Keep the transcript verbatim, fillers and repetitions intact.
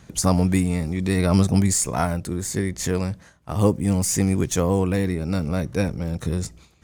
So I'm gonna be in, you dig? I'm just gonna be sliding through the city, chilling. I hope you don't see me with your old lady or nothing like that, man, because